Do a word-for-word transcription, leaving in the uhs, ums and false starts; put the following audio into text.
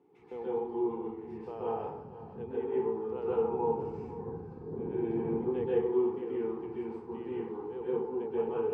Então, está a nível de mundo, no que é que o tiro esportivo, é o que tem mais